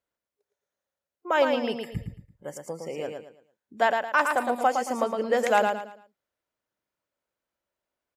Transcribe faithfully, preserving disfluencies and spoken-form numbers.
Mai nimic, răspunse el, dar asta mă face să mă gândesc la...